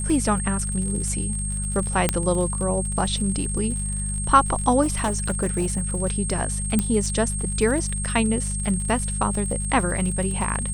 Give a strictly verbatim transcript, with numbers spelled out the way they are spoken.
"Please don't ask me, Lucy," replied the little girl, blushing deeply. "Papa always has a good reason for what he does, and he is just the dearest, kindest, and best father that ever anybody had."